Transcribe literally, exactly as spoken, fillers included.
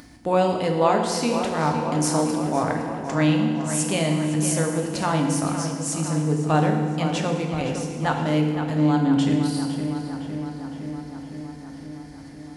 Boil a large sea trout in salted water. Drain, skin, and serve with Italian sauce, seasoned with butter, anchovy paste, nutmeg, and lemon juice.